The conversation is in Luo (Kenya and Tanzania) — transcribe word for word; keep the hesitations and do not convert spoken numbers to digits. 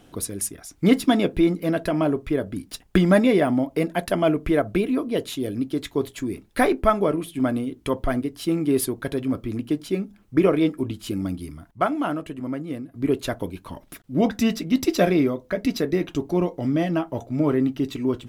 Celsius. Ng'ich manie piny en atamalo piero abich. Pi manie yamo en atamalo piero abiriyo gi achiel nikech koth chwe. Ka ipango arus jumani to pange chieng' ngeso kata jumapil nikech chieng' biro rieny odiechieng' mangima. Bang' mano to juma manyien biro chako gi koth. Wuok tich gi tich ariyo ka tich adek to koro omena ok more nikech luoch